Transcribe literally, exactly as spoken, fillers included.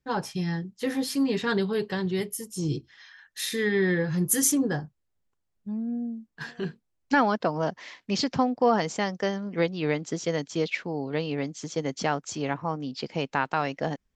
多少钱，就是心理上你会感觉自己是很自信的。嗯，那我懂了。你是通过很像跟人与人之间的接触，人与人之间的交际，然后你就可以达到一个